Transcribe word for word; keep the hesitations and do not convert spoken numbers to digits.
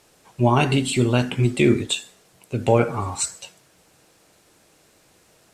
“Why did you let me do it?” the boy asked.